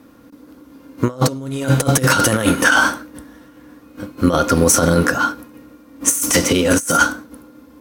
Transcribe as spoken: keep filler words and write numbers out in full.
まともにやったって勝てないんだ。まともさなんか捨ててやるさ。